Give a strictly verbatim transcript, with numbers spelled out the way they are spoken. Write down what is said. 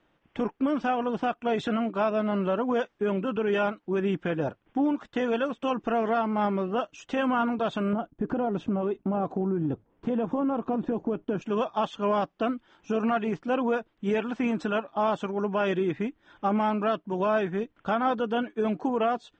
Türkmen saglygy saklaýyşynyň gazananlary we öňde durýan wezipeler. Bugunky Tegelik stol programmamyzda şu temanyň daşyna pikir alışmagy makul bildik. Telefon arkaly söhbetdeşligi Aşgabatdan jurnalistler we yerli synçylar Aşyrguly Baýryfi, Amanmurat Bugaýew, Kanadadan öňkü wraç